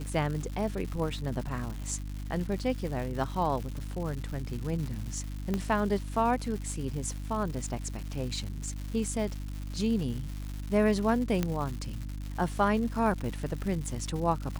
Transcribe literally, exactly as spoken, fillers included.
examined every portion of the palace, and particularly the hall with the four and twenty windows, and found it far to exceed his fondest expectations. He said, "Genie, there is one thing wanting, a fine carpet for the princess to walk upon."